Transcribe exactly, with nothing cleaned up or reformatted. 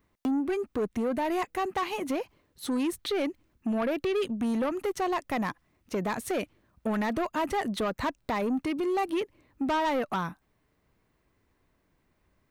ᱤᱧ ᱵᱟᱹᱧ ᱯᱟᱹᱛᱭᱟᱹᱣ ᱫᱟᱲᱮᱭᱟᱜ ᱠᱟᱱ ᱛᱟᱦᱮᱸ ᱡᱮ ᱥᱩᱭᱤᱥ ᱴᱨᱮᱱ ᱢᱚᱬᱮ ᱴᱤᱲᱤᱡ ᱵᱤᱞᱚᱢ ᱛᱮ ᱪᱟᱞᱟᱜ ᱠᱟᱱᱟ ᱪᱮᱫᱟᱜ ᱥᱮ ᱚᱱᱟ ᱫᱚ ᱟᱡᱟᱜ ᱡᱚᱛᱷᱟᱛ ᱴᱟᱭᱤᱢ ᱴᱮᱵᱤᱞ ᱞᱟᱹᱜᱤᱫ ᱵᱟᱰᱟᱭᱚᱜᱼᱟ ᱾